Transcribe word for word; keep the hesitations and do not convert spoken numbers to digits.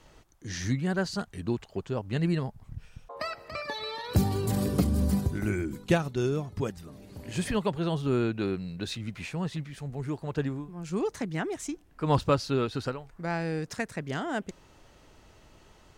Julien Dassin et d'autres auteurs, bien évidemment. Le quart d'heure Poitevin. Je suis donc en présence de, de, de Sylvie Pichon. Et Sylvie Pichon, bonjour, comment allez-vous ? Bonjour, très bien, merci. Comment se passe euh, ce salon ? bah, euh, Très très bien.